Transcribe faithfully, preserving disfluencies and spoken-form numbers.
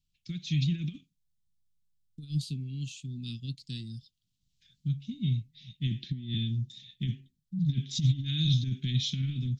Toi, tu vis là-bas? Ouais, en ce moment, je suis au Maroc d'ailleurs. Ok. Et puis, euh, et le petit village de pêcheurs, donc